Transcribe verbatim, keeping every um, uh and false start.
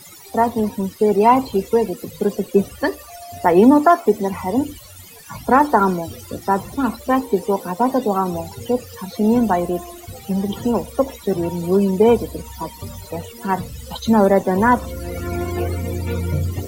Австралийн хүнсээр яаж хийх вэ гэдэг төвлөрөлд хэлсэн. За энэ удаад бид нэр харин Австралид байгаа монголчууд, за зөвхөн Австралид гэлгүй гадаадд байгаа монголчууд цар шинийн баярыг тэмдэглэхийн утга учир ер нь юу юм бэ гэдэг талаар ярилцахаар зочноо ураад байна.